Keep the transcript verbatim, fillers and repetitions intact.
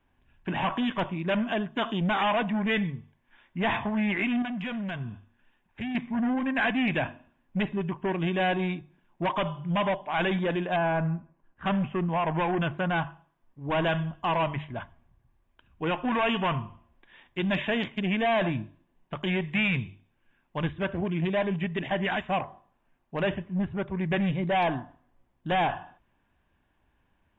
في الحقيقة لم ألتقي مع رجل يحوي علما جما في فنون عديدة مثل الدكتور الهلالي، وقد مضت علي للآن خمس وأربعون سنة ولم أرى مثله. ويقول أيضا إن الشيخ الهلالي تقي الدين، ونسبته للهلال الجد الحادي عشر وليست النسبة لبني هلال، لا،